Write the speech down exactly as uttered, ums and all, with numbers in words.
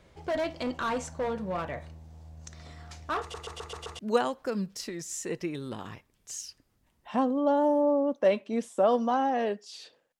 Put it in ice cold water. After Welcome to City Lights. Hello, thank you so much.